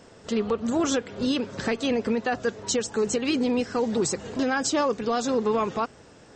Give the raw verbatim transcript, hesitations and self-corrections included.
Дворжик и хоккейный комментатор чешского телевидения Михаил Дусик. Для начала предложила бы вам